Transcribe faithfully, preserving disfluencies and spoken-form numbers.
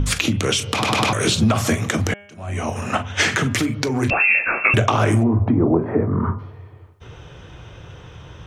Keeper's power is nothing compared to my own. Complete the ritual, and I will deal with him.